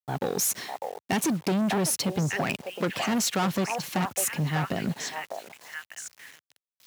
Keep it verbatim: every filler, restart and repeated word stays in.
levels. That's a dangerous tipping point where catastrophic effects can happen.